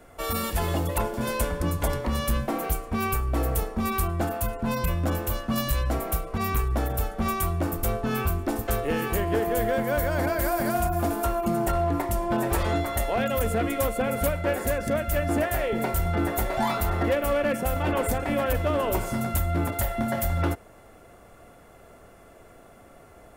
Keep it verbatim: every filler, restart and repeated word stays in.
Bueno, mis amigos, suéltense, suéltense. Quiero ver esas manos arriba de todos.